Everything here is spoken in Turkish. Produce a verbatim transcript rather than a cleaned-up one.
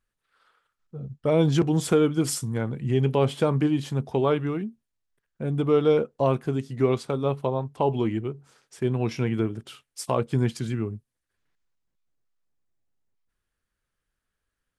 Bence bunu sevebilirsin yani. Yeni başlayan biri için de kolay bir oyun. Hem de böyle arkadaki görseller falan tablo gibi. Senin hoşuna gidebilir. Sakinleştirici bir oyun.